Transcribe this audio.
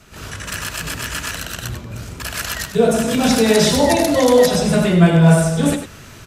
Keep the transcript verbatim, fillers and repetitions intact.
では続きまして正面の写真撮影に参ります。